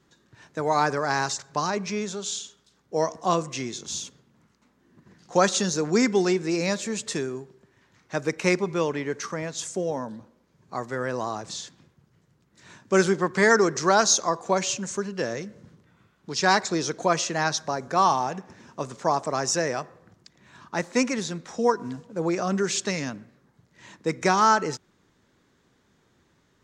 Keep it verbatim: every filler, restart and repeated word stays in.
that were either asked by Jesus or of Jesus. Questions that we believe the answers to have the capability to transform our very lives. But as we prepare to address our question for today, which actually is a question asked by God of the prophet Isaiah, I think it is important that we understand that God is